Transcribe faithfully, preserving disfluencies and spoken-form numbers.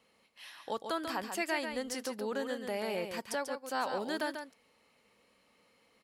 어떤 단체가 있는지도 모르는데 다짜고짜 어느 단